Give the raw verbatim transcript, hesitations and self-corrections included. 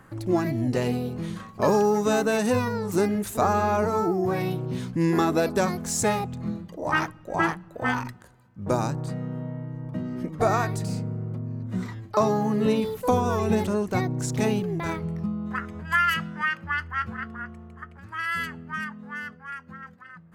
One day, over the hills and far away, Mother Duck said, quack, quack, quack. But, but, only four little ducks came back.